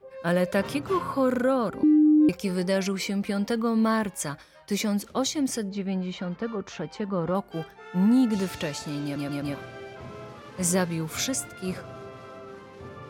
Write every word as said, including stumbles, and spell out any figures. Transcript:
Ale takiego horroru, jaki wydarzył się piątego marca tysiąc osiemset dziewięćdziesiątego trzeciego roku, nigdy wcześniej nie, nie, nie, nie. Zabił wszystkich